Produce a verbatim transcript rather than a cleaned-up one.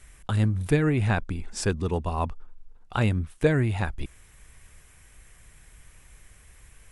"I am very happy," said little Bob. "I am very happy."